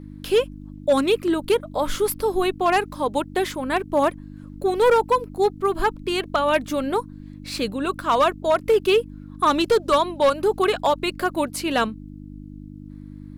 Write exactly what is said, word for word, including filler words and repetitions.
দুঃখে অনেক লোকের অসুস্থ হয়ে পড়ার খবরটা শোনার পর কোনওরকম কুপ্রভাব টের পাওয়ার জন্য সেগুলো খাওয়ার পর থেকেই আমি তো দম বন্ধ করে অপেক্ষা করছিলাম।